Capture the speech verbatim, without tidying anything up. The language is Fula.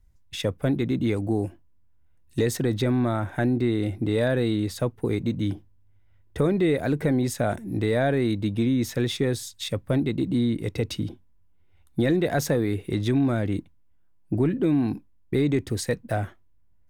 shappanɗe ɗiɗi e goo, lesre jemma hannde nde yaraay sappo e ɗiɗi, townde alkamisa nde yaraay degree celsius shappanɗe ɗiɗi e tati, nyalde asawe e jummare gulɗum ɓeydoto seɗɗa.